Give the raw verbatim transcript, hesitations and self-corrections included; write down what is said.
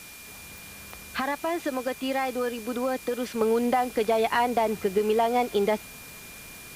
Harapan semoga Tirai dua ribu dua terus mengundang kejayaan dan kegemilangan industri